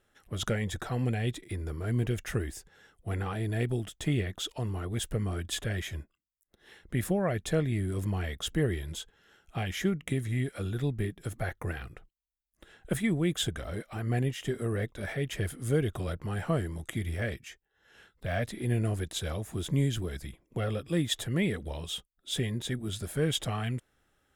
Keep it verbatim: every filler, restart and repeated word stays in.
was going to culminate in the moment of truth when I enabled T X on my Whisper Mode station. Before I tell you of my experience, I should give you a little bit of background. A few weeks ago, I managed to erect a H F vertical at my home, or Q T H. That, in and of itself, was newsworthy. Well, at least to me it was, since it was the first time